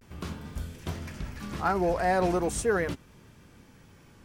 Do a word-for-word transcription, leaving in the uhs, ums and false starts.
I will add a little Syrian.